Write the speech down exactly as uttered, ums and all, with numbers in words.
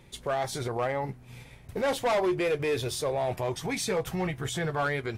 prices around. And that's why we've been in business so long, folks. We sell twenty percent of our inventory